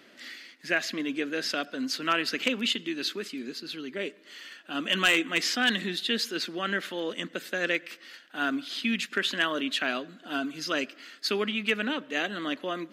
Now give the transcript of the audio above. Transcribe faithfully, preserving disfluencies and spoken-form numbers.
He's asked me to give this up, and so Nadia's like, hey, we should do this with you. This is really great. Um, and my, my son, who's just this wonderful, empathetic, um, huge personality child, um, he's like, so what are you giving up, Dad? And I'm like, well, I'm